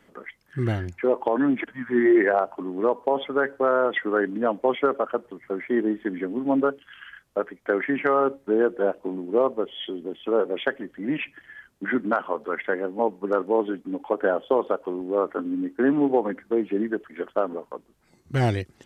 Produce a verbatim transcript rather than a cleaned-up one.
داشت. چرا قانون جدید قلوبرا پاس شده و شورای ملی هم پاس شده، فقط توشیح رئیس جمهور مانده. وقتی که توشیح شود باید قلوبرا به شکل فعلیش وجود نخواهد داشت. اگر ما در باز نقاط اساس قلوبرا تنظیم میکنیم و با متدای جدید پیشرفت هم را خواهد بود. بله.